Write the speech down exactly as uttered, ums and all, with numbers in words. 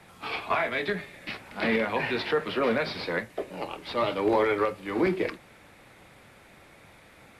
Hi, Major. I uh, hope this trip was really necessary. Oh, I'm sorry the war interrupted your weekend.